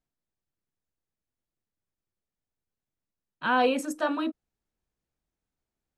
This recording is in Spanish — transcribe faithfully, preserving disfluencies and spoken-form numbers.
Ay, eso está muy